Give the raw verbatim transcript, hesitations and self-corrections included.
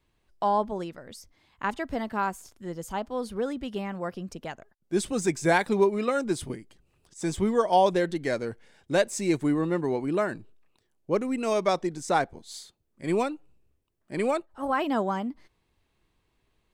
all believers. After Pentecost, the disciples really began working together. This was exactly what we learned this week. Since we were all there together, let's see if we remember what we learned. What do we know about the disciples? Anyone? Anyone? Oh, I know one.